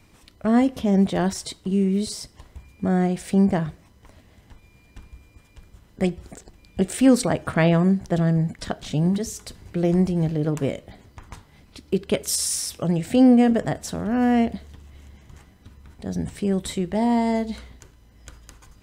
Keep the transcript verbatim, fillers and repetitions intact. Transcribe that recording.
I can just use my finger. They, it feels like crayon that I'm touching, just blending a little bit. It gets on your finger, but that's all right. Doesn't feel too bad.